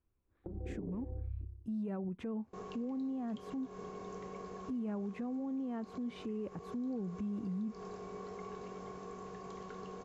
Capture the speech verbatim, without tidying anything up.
ṣùgbọ́n ìyè àwùjọ wọn ní àtún ìyè àwùjọ wọn ní àtúnṣe àtúnwò bí èyí